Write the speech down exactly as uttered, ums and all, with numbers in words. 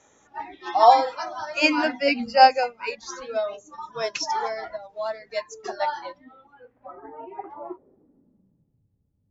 all in the big jug of H two O, which where the water gets collected.